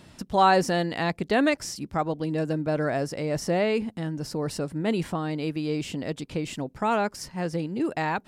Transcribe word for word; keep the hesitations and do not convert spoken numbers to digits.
Supplies and Academics, you probably know them better as A S A, and the source of many fine aviation educational products, has a new app